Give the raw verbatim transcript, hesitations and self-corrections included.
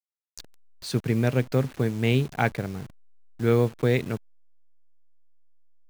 Su primer rector fue May Ackerman, luego fue